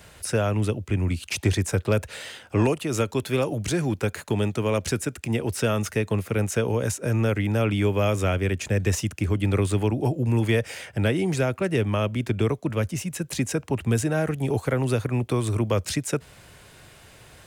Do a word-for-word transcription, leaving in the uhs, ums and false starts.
oceánu za uplynulých čtyřicet let. Loď zakotvila u břehu, tak komentovala předsedkyně oceánské konference O S N Rina Leeová závěrečné desítky hodin rozhovorů o úmluvě. Na jejímž základě má být do roku dva tisíce třicet pod mezinárodní ochranu zahrnuto zhruba třicet